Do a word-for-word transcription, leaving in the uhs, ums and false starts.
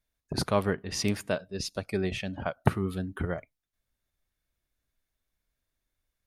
discovered, it seems that this speculation had proven correct.